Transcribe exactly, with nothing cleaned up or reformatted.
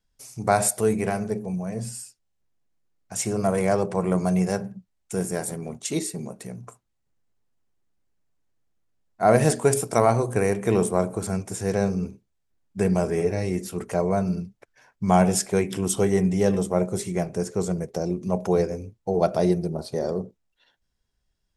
vasto y grande como es, ha sido navegado por la humanidad desde hace muchísimo tiempo. A veces cuesta trabajo creer que los barcos antes eran de madera y surcaban mares que hoy- incluso hoy en día los barcos gigantescos de metal no pueden o batallan demasiado.